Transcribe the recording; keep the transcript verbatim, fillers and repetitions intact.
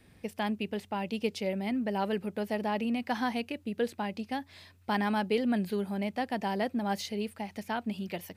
Pakistan peoples party के chairman Bilawal Bhutto Zardari ने कहा है कि पीपल्स पार्टी का पनामा बिल मंजूर होने तक अदालत नवाज शरीफ का एहतसाब नहीं कर सकती।